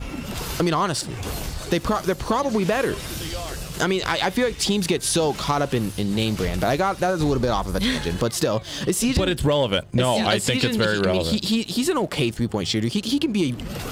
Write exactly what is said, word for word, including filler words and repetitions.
I mean, honestly, they pro they're probably better. I mean, I, I feel like teams get so caught up in, in name brand, but I got that is a little bit off of a tangent, but still. But it's relevant. No, I think it's very relevant. He, he, he's an okay three-point shooter. He, he can be